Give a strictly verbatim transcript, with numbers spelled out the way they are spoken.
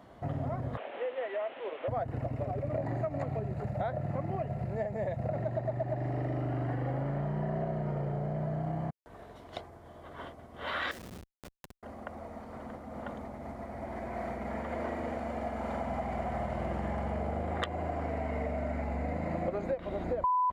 Не-не, я Артуру, давайте там. Да. Я думал, ты со мной поедешь. А? Со мной? Не-не. Подожди, подожди.